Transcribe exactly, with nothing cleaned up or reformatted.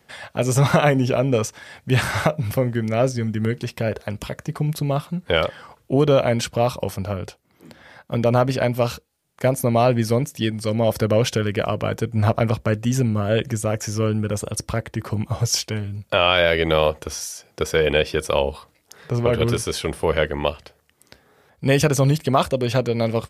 Also es war eigentlich anders. Wir hatten vom Gymnasium die Möglichkeit, ein Praktikum zu machen ja. oder einen Sprachaufenthalt. Und dann habe ich einfach ganz normal wie sonst jeden Sommer auf der Baustelle gearbeitet und habe einfach bei diesem Mal gesagt, sie sollen mir das als Praktikum ausstellen. Ah ja, genau. Das, das erinnere ich jetzt auch. Das war gut. Du hattest es schon vorher gemacht. Nee, ich hatte es noch nicht gemacht, aber ich hatte dann einfach